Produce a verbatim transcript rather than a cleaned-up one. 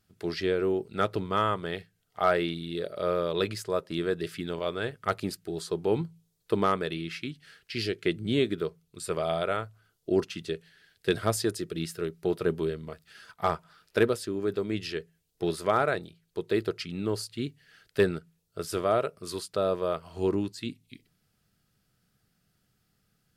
požiaru, na to máme aj e, legislatíve definované, akým spôsobom to máme riešiť. Čiže keď niekto zvára, určite ten hasiaci prístroj potrebujem mať. A treba si uvedomiť, že po zváraní, po tejto činnosti, ten zvar zostáva horúci